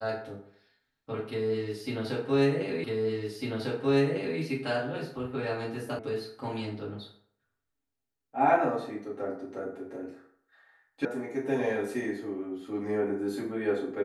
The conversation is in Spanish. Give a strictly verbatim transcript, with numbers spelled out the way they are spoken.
Exacto, porque si no se puede, que si no se puede visitarlo es porque obviamente están pues comiéndonos. Ah, no, sí, total, total, total. Ya tiene que tener, sí, su- sus niveles de seguridad súper